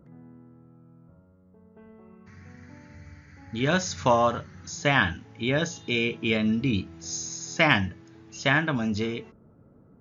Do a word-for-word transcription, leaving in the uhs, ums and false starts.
S for sand, S A N D, sand. sand म्हणजे